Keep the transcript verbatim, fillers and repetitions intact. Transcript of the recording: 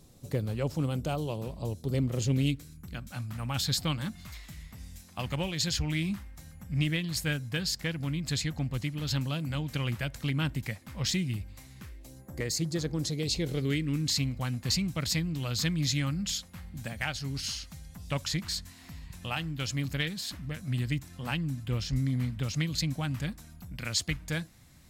que en allò fonamental el, el podem resumir amb no massa estona. El que vol és assolir nivells de descarbonització compatibles amb la neutralitat climàtica, o sigui, que Sitges aconsegueixi reduir un cinquanta-cinc per cent les emissions de gasos tòxics l'any dos mil tres, millor dit, l'any dos mil cinquanta respecte